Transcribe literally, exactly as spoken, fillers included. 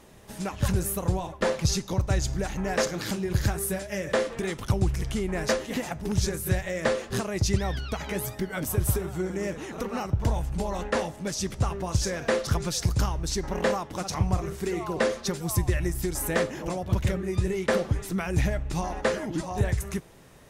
نعقل الزروة كنشي كورطايج بلا حناش غنخلي الخسائر دريب قوت الكيناش كيحبوا الجزائر خريتينا بالضحكة زبي بأمثال سوفونير ضربنا البروف مولوطوف ماشي بطاباشير تخافاش تلقى ماشي بالراب بغا تعمر الفريكو شافو سيدي علي سير سين روابا كاملين ريكو سمع الهيب هوب والتاكس